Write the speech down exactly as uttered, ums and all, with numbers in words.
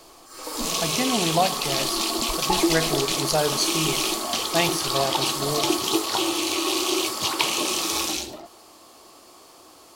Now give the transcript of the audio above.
I generally like jazz, but this record is oversteered. Thanks for Viper's War.